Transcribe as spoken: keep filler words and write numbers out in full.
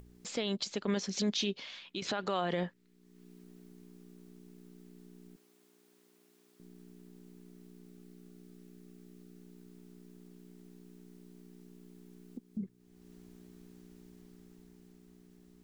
Sente, você começou a sentir isso agora.